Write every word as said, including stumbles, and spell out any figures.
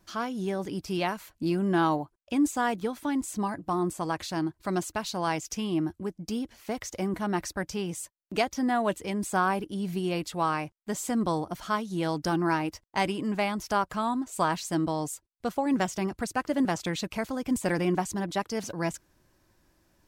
High-yield E T F? You know. Inside, you'll find smart bond selection from a specialized team with deep fixed income expertise. Get to know what's inside E V H Y, the symbol of high yield done right, at eatonvance.com slash symbols. Before investing, prospective investors should carefully consider the investment objectives, risk.